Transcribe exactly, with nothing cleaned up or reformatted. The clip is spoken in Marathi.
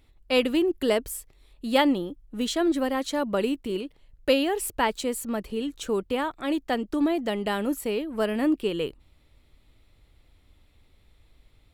एडवीन क्लेब्स यांनी विषमज्वराच्या बळीतील पेयर्स पॅचेस मधील छोट्या आणि तंतुमय दंडाणूचे वर्णन केले.